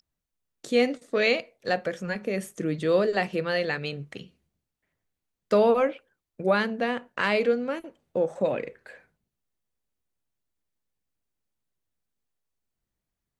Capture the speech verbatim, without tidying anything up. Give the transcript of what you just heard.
¿Quién fue la persona que destruyó la gema de la mente? ¿Thor, Wanda, Iron Man o Hulk?